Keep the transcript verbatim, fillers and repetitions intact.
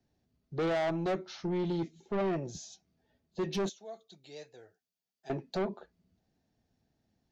They are not really friends. They just work together and talk